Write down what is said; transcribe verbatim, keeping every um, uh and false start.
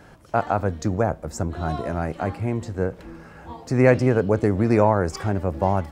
of a duet of some kind, and I, I came to the to the idea that what they really are is kind of a vaudeville.